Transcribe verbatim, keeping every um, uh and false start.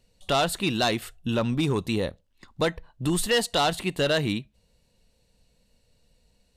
stars की life लंबी होती है, बट दूसरे स्टार्स की तरह ही